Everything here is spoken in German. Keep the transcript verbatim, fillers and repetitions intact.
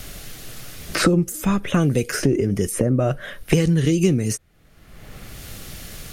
Zum Fahrplanwechsel im Dezember werden regelmäßig